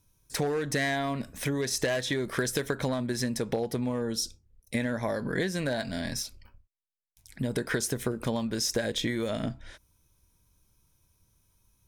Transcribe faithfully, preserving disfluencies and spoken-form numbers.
tore down, threw a statue of Christopher Columbus into Baltimore's Inner Harbor. Isn't that nice? Another Christopher Columbus statue uh,